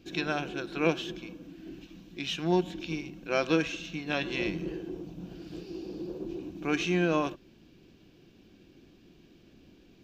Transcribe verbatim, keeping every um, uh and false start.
Wszystkie nasze troski i smutki, radości i nadzieje. Prosimy o